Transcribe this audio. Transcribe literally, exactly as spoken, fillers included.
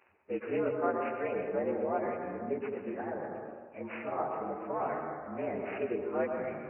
They came upon a stream running water in the midst of the island, and saw from afar men sitting hard by it.